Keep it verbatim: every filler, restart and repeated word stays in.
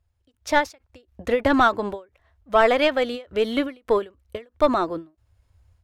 ഇച്ഛാശക്തി ദൃഢമാകുമ്പോൾ വളരെ വലിയ വെല്ലുവിളി പോലും എളുപ്പമാകുന്നു.